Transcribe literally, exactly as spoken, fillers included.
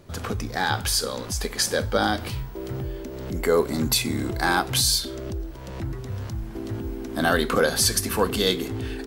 to put the apps. So let's take a step back and go into apps. And I already put a sixty-four gig